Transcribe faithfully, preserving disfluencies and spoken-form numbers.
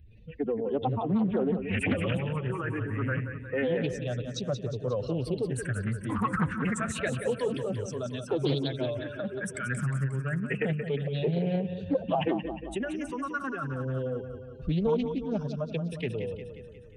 けども、やっぱ寒いんですよね。本来ですね、あの市場ってところはほぼ外ですからねっていう。確かに外ですよ、そうだね。外になんかお疲れ様でございます。本当にね。ちなみにそんな中であの冬のオリンピックが始まってますけど。